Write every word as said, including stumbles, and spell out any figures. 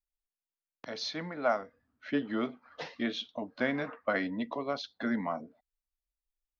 A similar figure is obtained by Nicholas Grimal.